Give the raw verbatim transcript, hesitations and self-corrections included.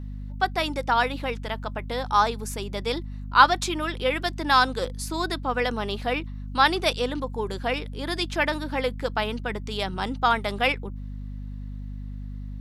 முப்பத்தைந்து தாழிகள் திறக்கப்பட்டு ஆய்வு செய்ததில் அவற்றினுள் எழுபத்து நான்கு சூது பவளமணிகள், மனித எலும்புக்கூடுகள், இறுதிச் சடங்குகளுக்கு பயன்படுத்திய மண்பாண்டங்கள்